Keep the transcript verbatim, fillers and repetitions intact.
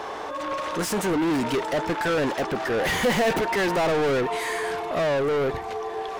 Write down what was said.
Listen to the music get epicer and epicer. Epicer is not a word. Oh lord.